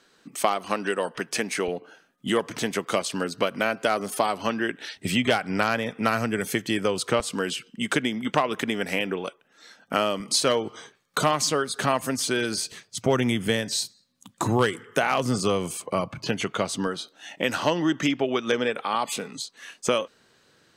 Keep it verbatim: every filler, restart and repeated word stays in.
five hundred or potential your potential customers, but nine thousand five hundred, if you got nine nine hundred fifty of those customers, you couldn't even, you probably couldn't even handle it. Um, so concerts, conferences, sporting events, great, thousands of uh, potential customers and hungry people with limited options. So